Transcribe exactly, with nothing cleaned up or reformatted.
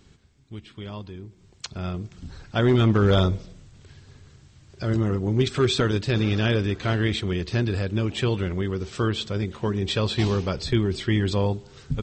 which we all do. Um, I remember uh, I remember when we first started attending United, the congregation we attended had no children. We were the first. I think Courtney and Chelsea were about two or three years old.